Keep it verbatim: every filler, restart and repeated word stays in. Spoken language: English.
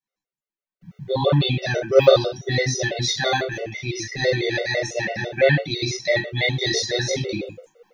Born in Arbroath, Leslie started his career as an apprentice at Manchester City.